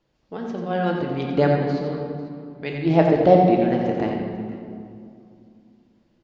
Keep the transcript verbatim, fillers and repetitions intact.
Once a while, want to meet them also. When we have the time, they don't have the time.